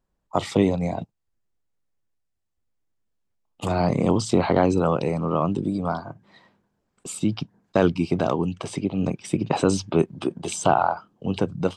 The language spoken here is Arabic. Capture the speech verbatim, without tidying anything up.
حرفيا يعني. يعني بصي، هي حاجة عايزة روقان، والروقان ده بيجي مع سيكة تلج كده، أو أنت سيكة إنك سيكة إحساس ب... ب... بالسقعة وأنت بتدفى